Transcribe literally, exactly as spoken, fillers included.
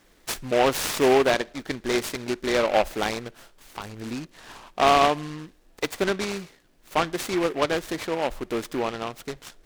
more so that you can play single player offline finally. Um, it's going to be fun to see what, what else they show off with those two unannounced games.